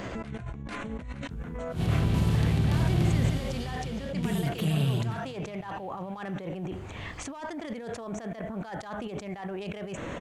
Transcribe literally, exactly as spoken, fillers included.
జిల్లా చెందుర్తి మండల కేంద్రంలో జాతీయ జెండాకు అవమానం జరిగింది. స్వాతంత్ర దినోత్సవం సందర్భంగా జాతీయ జెండాను ఎగురవేసి